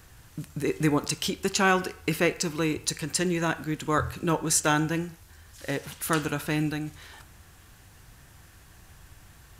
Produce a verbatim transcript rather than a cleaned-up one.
they, they want to keep the child effectively, to continue that good work, notwithstanding uh, further offending.